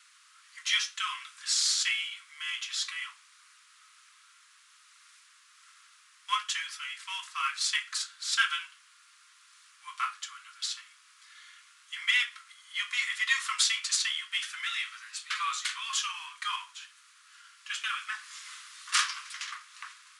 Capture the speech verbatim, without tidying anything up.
You've just done the C major scale. One, two, three, four, five, six, seven. We're back to another C. You may, you'll be, if you do from C to C, you'll be familiar with this because you've also got. Just bear with me.